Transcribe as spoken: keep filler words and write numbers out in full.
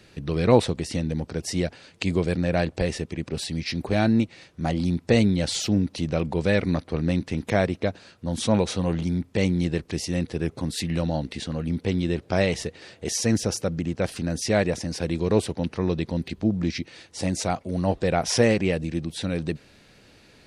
È doveroso che sia in democrazia chi governerà il Paese per i prossimi cinque anni, ma gli impegni assunti dal governo attualmente in carica non solo sono gli impegni del Presidente del Consiglio Monti, sono gli impegni del Paese, e senza stabilità finanziaria, senza rigoroso controllo dei conti pubblici, senza un'opera seria di riduzione del debito